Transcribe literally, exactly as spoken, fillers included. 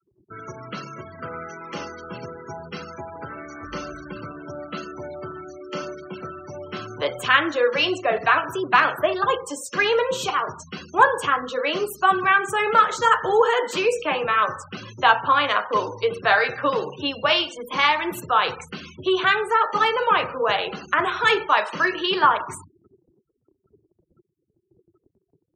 The tangerines go bouncy bounce, they like to scream and shout. One tangerine spun round so much that all her juice came out. The pineapple is very cool, he waves his hair in spikes. He hangs out by the microwave and high-fives fruit he likes.